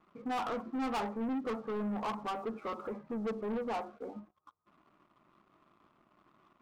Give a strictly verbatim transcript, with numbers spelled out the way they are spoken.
основательным по своему охвату, четкости, детализации.